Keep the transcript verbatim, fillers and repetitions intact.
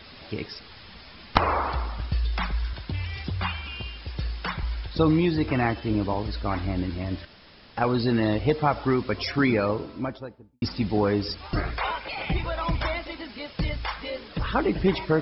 gigs. So music and acting have always gone hand in hand. I was in a hip-hop group, a trio, much like the Beastie Boys. How did Pitch Perfect